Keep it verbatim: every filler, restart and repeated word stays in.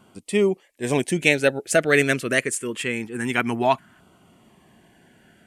the two. There's only two games separating them, so that could still change. And then you got Milwaukee